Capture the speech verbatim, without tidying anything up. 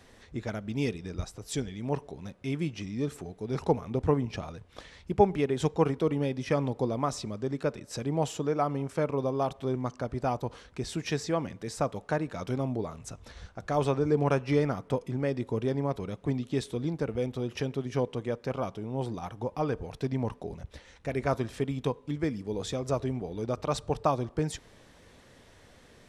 i carabinieri della stazione di Morcone e i vigili del fuoco del comando provinciale. I pompieri e i soccorritori medici hanno con la massima delicatezza rimosso le lame in ferro dall'arto del malcapitato, che successivamente è stato caricato in ambulanza. A causa dell'emorragia in atto, il medico rianimatore ha quindi chiesto l'intervento del centodiciotto, che è atterrato in uno slargo alle porte di Morcone. Caricato il ferito, il velivolo si è alzato in volo ed ha trasportato il pensionato